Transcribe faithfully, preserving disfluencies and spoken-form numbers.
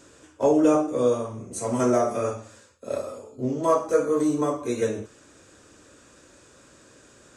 අවුලක් සමහරවිට උන්මත්තක වීමක්, ඒ කියන්නේ